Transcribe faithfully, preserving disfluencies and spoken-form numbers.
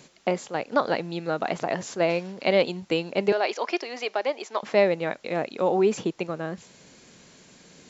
as like not like meme lah, but as like a slang and an in thing, and they were like it's okay to use it, but then it's not fair when you're you're, you're always hating on us.